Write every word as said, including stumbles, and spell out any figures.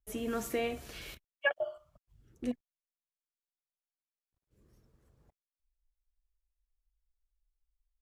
sí, no sé.